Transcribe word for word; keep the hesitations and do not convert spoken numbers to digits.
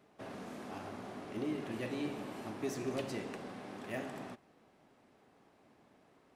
Ini terjadi hampir seluruh Aceh, ya.